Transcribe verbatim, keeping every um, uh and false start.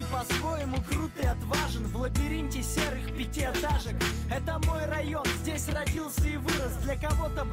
По-своему крут и отважен в лабиринте серых пятиэтажек. Это мой район, здесь родился и вырос. Для кого-то